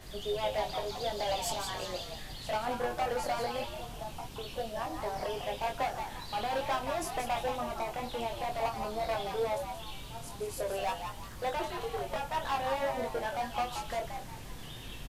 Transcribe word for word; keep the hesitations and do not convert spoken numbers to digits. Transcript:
kuncinya dan kerugian dalam serangan ini. Serangan brutal Israel ini dukungan dari Pentagon. Pada hari Kamis, Pentagon mengatakan pihaknya telah menyerang dua di Suriah. Lokasi ini merupakan area yang digunakan Coast Guard